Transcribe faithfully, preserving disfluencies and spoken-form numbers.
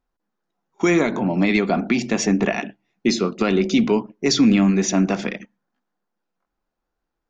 Juega como mediocampista central y su actual equipo es Unión de Santa Fe.